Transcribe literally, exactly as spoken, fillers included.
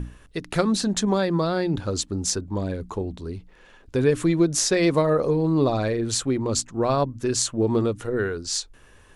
"It comes into my mind, husband," said Maya coldly, "that if we would save our own lives, we must rob this woman of hers."